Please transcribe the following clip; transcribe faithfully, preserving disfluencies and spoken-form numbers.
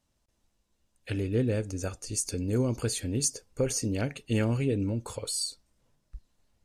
Elle est l'élève des artistes néo-impressionnistes Paul Signac et Henri-Edmond Cross.